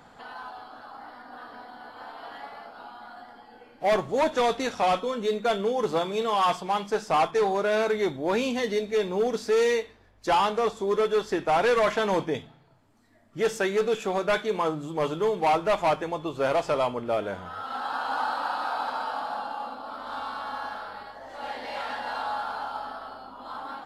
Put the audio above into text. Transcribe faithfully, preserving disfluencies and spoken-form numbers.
और वो चौथी खातून जिनका नूर जमीन और आसमान से साते हो रहे हैं, और ये वही हैं जिनके नूर से चांद और सूरज और सितारे रोशन होते हैं। ये सैयदुल शुहदा की मजलूम वालदा फातिमा ज़हरा सलामुल्लाह अलैहा।